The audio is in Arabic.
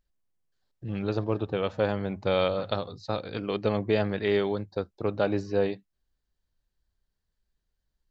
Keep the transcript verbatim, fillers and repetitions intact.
مم، لازم برضو تبقى فاهم انت اه، ص- اللي قدامك بيعمل ايه وانت ترد عليه ازاي.